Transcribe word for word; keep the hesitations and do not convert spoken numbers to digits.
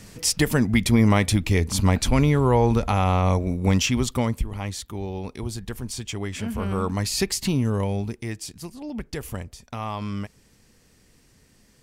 It's different between my two kids. My twenty-year-old, uh, when she was going through high school, it was a different situation mm-hmm. for her. My sixteen-year-old, it's it's a little bit different. Um,